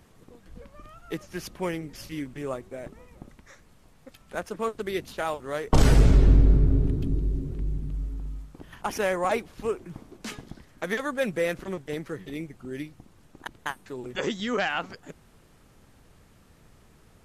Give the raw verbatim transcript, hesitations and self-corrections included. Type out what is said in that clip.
It's disappointing to see you be like that. That's supposed to be a child, right? I said right foot. Have you ever been banned from a game for hitting the gritty? Actually. You have.